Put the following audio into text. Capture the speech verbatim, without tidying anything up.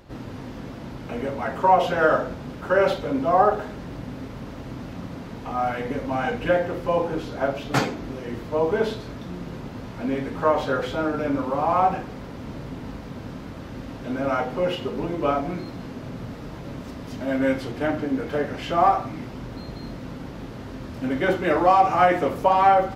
I get my crosshair crisp and dark. I get my objective focus absolutely focused. I need the crosshair centered in the rod. And then I push the blue button, and it's attempting to take a shot. And it gives me a rod height of five.